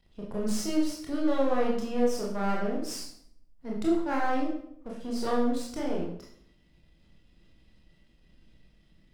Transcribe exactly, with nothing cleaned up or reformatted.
He conceives too low ideas of others and too high of his own state.